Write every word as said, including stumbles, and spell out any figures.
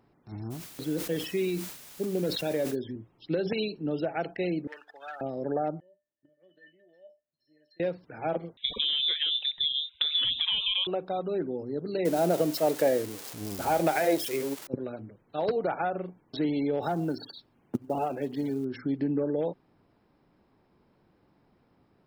زقشي كل مساريا جزيو لذي نوزع عركيد أورلان سيف حر لا كادويلو يبلين أنا خمسال كايلو حر نعيش أورلاندو أود حر زي يوهانس بحال هجي شويدين دولو